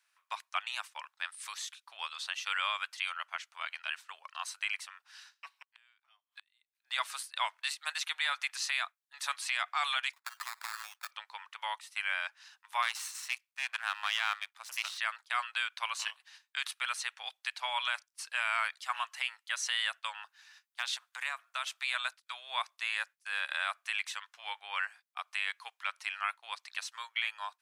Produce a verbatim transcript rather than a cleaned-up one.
battar ner folk med en fuskkod och sen kör över trehundra pers på vägen därifrån. Alltså det är liksom... Jag får, ja, det, men det ska bli alltid intressant att se alla att de kommer tillbaka till eh, Vice City, den här Miami-pastischen. Kan det uttala sig, utspela sig på åttiotalet? Eh, kan man tänka sig att de kanske breddar spelet då? Att det, är ett, eh, att det liksom pågår, att det är kopplat till narkotikasmuggling och att